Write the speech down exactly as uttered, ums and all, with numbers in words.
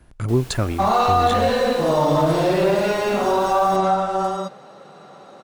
I will tell you in the